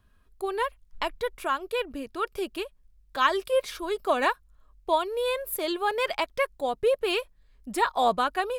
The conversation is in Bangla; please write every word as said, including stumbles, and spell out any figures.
কোণার একটা ট্রাঙ্কের ভেতর থেকে কাল্কির সই করা পন্নিয়িন সেলভানের একটা কপি পেয়ে যা অবাক আমি হয়েছি!